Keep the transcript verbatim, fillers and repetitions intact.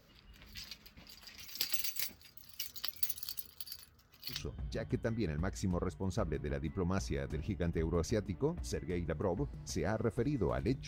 Ya que también el máximo responsable de la diplomacia del gigante euroasiático, Sergei Lavrov, se ha referido al hecho